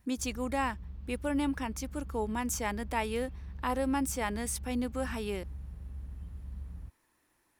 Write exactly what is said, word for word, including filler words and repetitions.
मिथिगौदा बेफोर नेमखान्थिफोरखौ मानसियानो दायो आरो मानसियानो सिफायनोबो हायो.